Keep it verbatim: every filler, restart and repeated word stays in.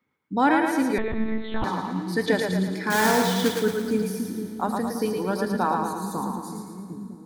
Modern singers, such as Mikhail Shchaputinsky, often sing Rosenbaum's songs.